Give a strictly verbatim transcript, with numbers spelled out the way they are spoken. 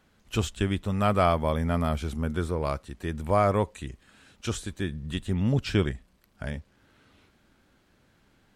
Čo ste vy to nadávali na nás, že sme dezoláti. Tie dva roky. Čo ste tie deti mučili. Hej?